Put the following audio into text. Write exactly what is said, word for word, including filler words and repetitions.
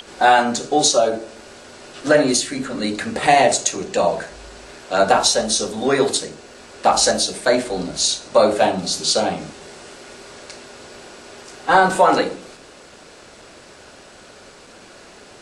And also, Lenny is frequently compared to a dog. Uh, that sense of loyalty, that sense of faithfulness, both ends the same. And finally,